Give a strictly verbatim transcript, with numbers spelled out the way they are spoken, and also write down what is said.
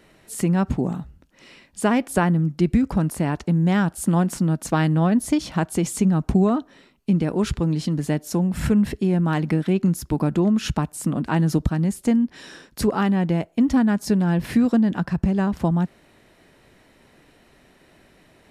Singapur. Seit seinem Debütkonzert im März neunzehnhundertzweiundneunzig hat sich Singapur in der ursprünglichen Besetzung fünf ehemalige Regensburger Domspatzen und eine Sopranistin zu einer der international führenden A-cappella-Formate